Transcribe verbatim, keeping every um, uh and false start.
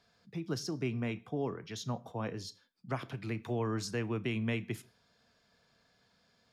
people are still being made poorer, just not quite as rapidly poorer as they were being made before.